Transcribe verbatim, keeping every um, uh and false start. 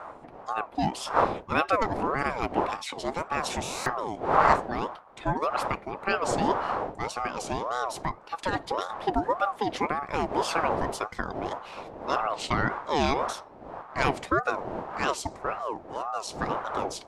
Yes, and I've done a variety of podcasts. I think that's just so great. Totally respect their privacy. Those are not saying names, but have talked to me. People who've been featured on A B Sherman have called me. They're all sure, and I've told them I support you in this fight against